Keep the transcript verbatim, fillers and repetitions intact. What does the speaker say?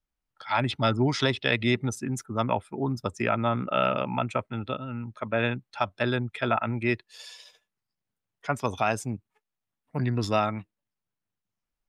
gar nicht mal so schlechte Ergebnisse insgesamt auch für uns, was die anderen, äh, Mannschaften in der im Kabellen Tabellenkeller angeht. Kannst was reißen und ich muss sagen